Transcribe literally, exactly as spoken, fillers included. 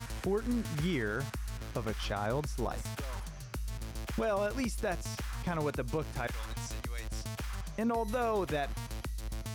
important year of a child's life. Well, at least that's kind of what the book title insinuates. And although that